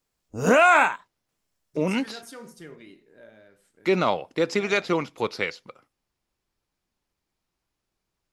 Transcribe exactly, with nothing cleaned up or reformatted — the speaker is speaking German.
Und Zivilisationstheorie. Äh, genau, der Zivilisationsprozess.